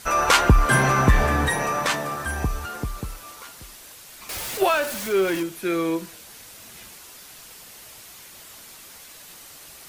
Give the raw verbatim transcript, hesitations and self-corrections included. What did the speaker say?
What's good, YouTube?